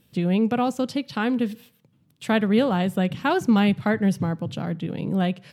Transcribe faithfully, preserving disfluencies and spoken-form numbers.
doing, but also take time to f- try to realize, like, how's my partner's marble jar doing? Like,